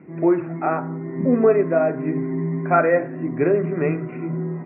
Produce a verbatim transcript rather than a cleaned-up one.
pois a humanidade carece grandemente